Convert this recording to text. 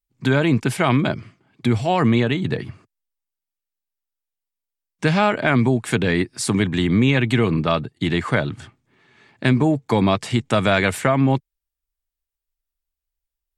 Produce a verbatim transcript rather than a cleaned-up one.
Du är inte framme. Du har mer i dig. Det här är en bok för dig som vill bli mer grundad i dig själv. En bok om att hitta vägar framåt